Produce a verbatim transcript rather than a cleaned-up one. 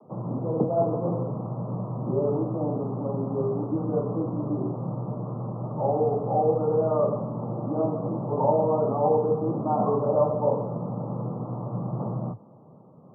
Yeah, we can't just play together. We give that picture here. All, all of their young people are and all that is not really helpful.